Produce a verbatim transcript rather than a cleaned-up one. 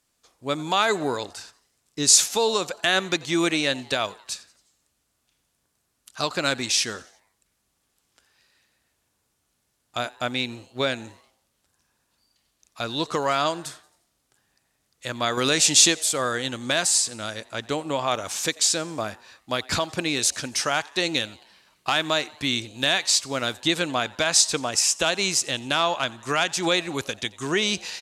when my world is full of ambiguity and doubt, how can I be sure? I, I mean, when I look around and my relationships are in a mess and I, I don't know how to fix them, my, my company is contracting and I might be next when I've given my best to my studies and now I'm graduated with a degree